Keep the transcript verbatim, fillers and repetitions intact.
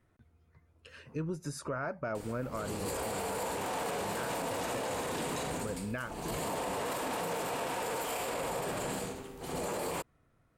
It was described by one audience member, but not